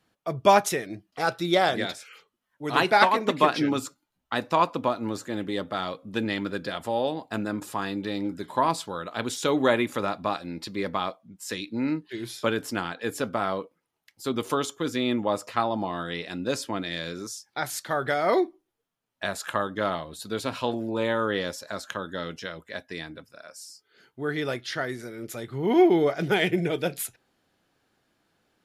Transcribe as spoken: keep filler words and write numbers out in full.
a button at the end. Yes. Where they're I back thought in the, the button kitchen. was. I thought the button was going to be about the name of the devil and them finding the crossword. I was so ready for that button to be about Satan, Goose. But it's not. It's about... So the first cuisine was calamari, and this one is... Escargot? Escargot. So there's a hilarious escargot joke at the end of this. Where he, like, tries it, and it's like, ooh, and I know that's...